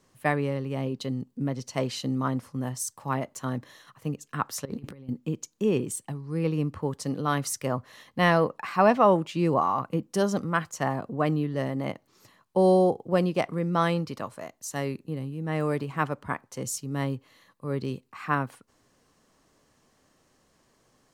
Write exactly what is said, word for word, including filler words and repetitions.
very early age and meditation, mindfulness, quiet time. I think it's absolutely brilliant. It is a really important life skill. Now, however old you are, it doesn't matter when you learn it or when you get reminded of it. So, you know, you may already have a practice, you may already have